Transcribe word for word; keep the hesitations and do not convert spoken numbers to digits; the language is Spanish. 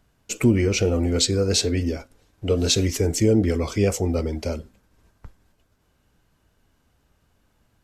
Estudios en la Universidad de Sevilla, donde se licenció en Biología Fundamental.